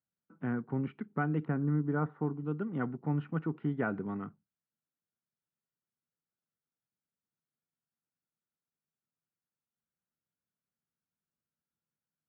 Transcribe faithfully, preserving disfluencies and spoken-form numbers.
e, konuştuk. Ben de kendimi biraz sorguladım. Ya bu konuşma çok iyi geldi bana.